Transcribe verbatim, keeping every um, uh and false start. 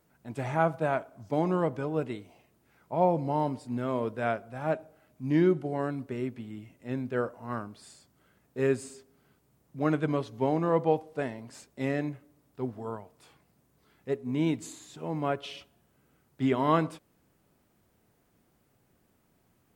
And to have that vulnerability, all moms know that that newborn baby in their arms is one of the most vulnerable things in the world. It needs so much beyond